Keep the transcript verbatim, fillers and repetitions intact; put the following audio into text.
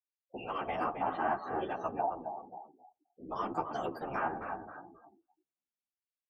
ผมนอนไม่หลับมาห้าคืนแล้วครับหมอนอนก็ตื่นขึ้นมา